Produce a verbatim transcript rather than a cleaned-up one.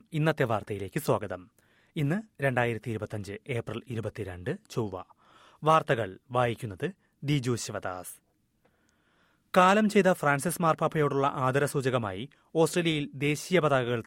ഇന്നത്തെ വാർത്തയിലേക്ക് സ്വാഗതം. ഇന്ന് രണ്ടായിരത്തി ഇരുപത്തിയഞ്ച് ഏപ്രിൽ ഇരുപത്തിരണ്ട് ചൊവ്വ. വാർത്തകൾ വായിക്കുന്നത് ദിജു ശിവദാസ്. കാലം ചെയ്ത ഫ്രാൻസിസ് മാർപ്പാപ്പയോടുള്ള ആദരസൂചകമായി ഓസ്ട്രേലിയയിൽ ദേശീയ പതാകകൾ